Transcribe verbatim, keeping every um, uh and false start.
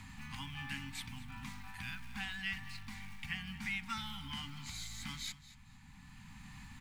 Om den smoke palette can be balanced.